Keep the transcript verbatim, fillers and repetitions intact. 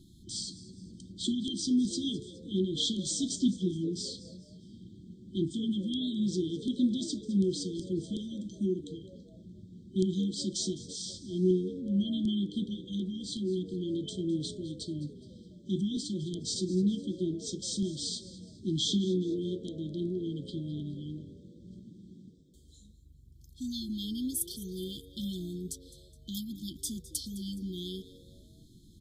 So you get some material and you shed sixty pounds and find it very easy. If you can discipline yourself and follow the protocol, you'll have success. And uh, many, many people I've also recommended Trinity Spray to have also had significant success in shedding the weight that they didn't want to carry any longer. Hello, my name is Kelly, and I would like to tell you my